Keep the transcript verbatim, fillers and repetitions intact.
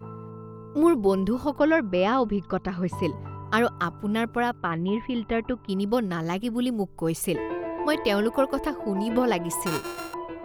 মোৰ বন্ধুসকলৰ বেয়া অভিজ্ঞতা হৈছিল আৰু আপোনাৰ পৰা পানীৰ ফিল্টাৰটো কিনিব নালাগে বুলি মোক কৈছিল। মই তেওঁলোকৰ কথা শুনিব লাগিছিল।